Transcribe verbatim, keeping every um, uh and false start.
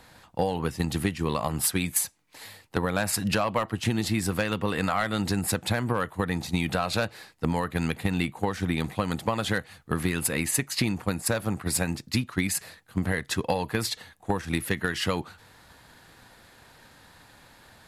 all with individual en-suites. There were less job opportunities available in Ireland in September, according to new data. The Morgan McKinley Quarterly Employment Monitor reveals a sixteen point seven percent decrease compared to August. Quarterly figures show